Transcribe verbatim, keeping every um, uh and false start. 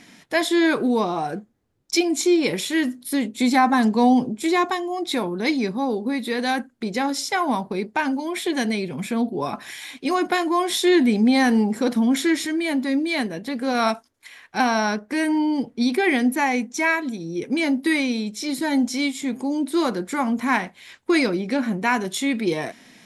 但是我近期也是自居家办公，居家办公久了以后，我会觉得比较向往回办公室的那种生活，因为办公室里面和同事是面对面的，这个。呃，跟一个人在家里面对计算机去工作的状态会有一个很大的区别。